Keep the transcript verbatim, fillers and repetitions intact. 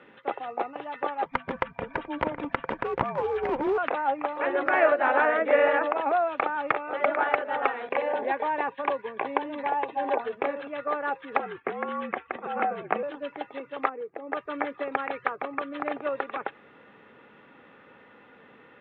Tá falando e agora que você tá com como ele vai o da laranjeira. Ele vai o da laranjeira. E agora falou Gonzinho, e agora pisando no chão. Desse tinha maritomba, também tem maricazomba, me lembrou de baixo.